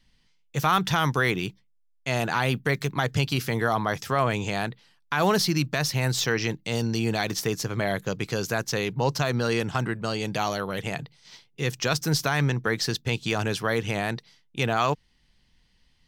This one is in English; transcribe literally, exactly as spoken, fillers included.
If I'm Tom Brady and I break my pinky finger on my throwing hand, I want to see the best hand surgeon in the United States of America because that's a multi-million, hundred million dollar right hand. If Justin Steinman breaks his pinky on his right hand, you know,